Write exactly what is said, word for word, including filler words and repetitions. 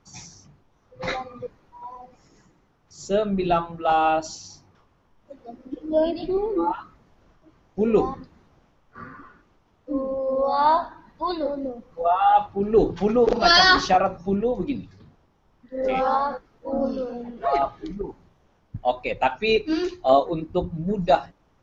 Sembilan belas. Puluh. Dua puluh. Dua puluh. Puluh macam isyarat puluh begini. Dua puluh. Dua puluh. Oke, tapi hmm? uh, untuk mudah